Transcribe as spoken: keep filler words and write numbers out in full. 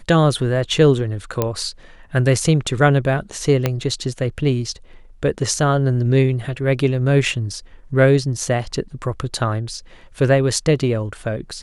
Stars were their children, of course, and they seemed to run about the ceiling just as they pleased, but the sun and the moon had regular motions, rose and set at the proper times, for they were steady old folks,